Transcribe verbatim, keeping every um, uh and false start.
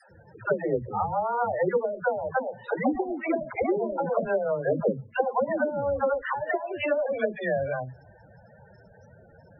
아, 애교가 인공지가 계속 나오잖아요. 거기서 가장 싫어하는 것 중에 하나.